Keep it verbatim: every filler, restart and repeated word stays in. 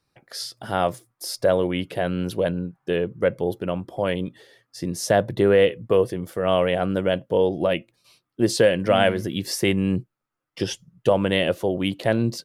have stellar weekends when the Red Bull's been on point. Seen Seb do it, both in Ferrari and the Red Bull. Like, there's certain drivers mm. that you've seen just dominate a full weekend,